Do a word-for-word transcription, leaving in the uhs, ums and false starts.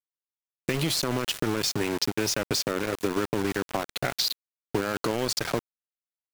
Thank you so much for listening to this episode of the Ripple Leader Podcast, where our goal is to help